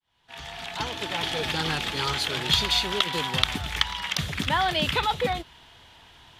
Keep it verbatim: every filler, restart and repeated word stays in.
I don't think I could have done that, to be honest with you. She, she really did well. Melanie, come up here and...